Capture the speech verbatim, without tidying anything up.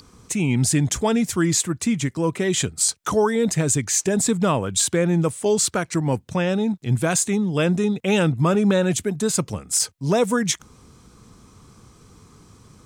Teams in twenty-three strategic locations. Corient has extensive knowledge spanning the full spectrum of planning, investing, lending, and money management disciplines. Leverage